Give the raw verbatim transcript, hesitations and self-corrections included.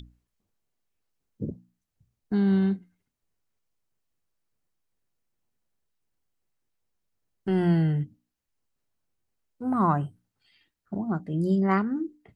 Ừ. Ừ. Đúng rồi, không có ngọt tự nhiên lắm.